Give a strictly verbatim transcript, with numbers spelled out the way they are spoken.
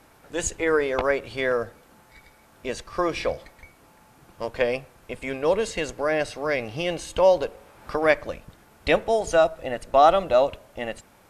this area right here is crucial. Okay? If you notice his brass ring, he installed it correctly. Dimples up and it's bottomed out and it's